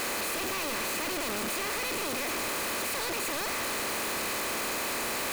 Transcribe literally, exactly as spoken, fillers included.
世界は光で満ち溢れている。そうでしょ？